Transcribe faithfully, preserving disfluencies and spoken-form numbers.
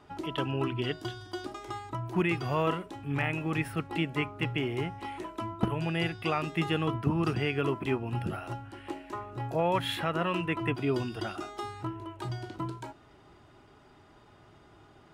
এটা মূল gate. কুড়িঘর mango রিসোর্টটি দেখতে পেয়ে ভ্রমণের ক্লান্তি যেন দূর হয়ে গেল প্রিয় বন্ধুরা। অসাধারণ দেখতে প্রিয় বন্ধুরা।